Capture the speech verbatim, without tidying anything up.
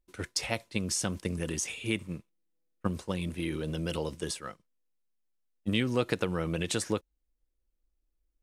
protecting something that is hidden from plain view in the middle of this room. And you look at the room and it just looks